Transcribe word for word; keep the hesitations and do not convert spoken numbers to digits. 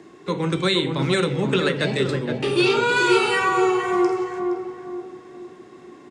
இப்போ கொண்டு போய் மம்மியோட மூக்குல லைட்டா தேய்ச்சு